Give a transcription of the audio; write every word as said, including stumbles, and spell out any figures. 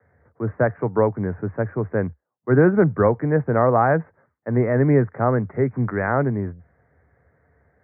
with sexual brokenness, with sexual sin. Where there's been brokenness in our lives and the enemy has come and taken ground and he's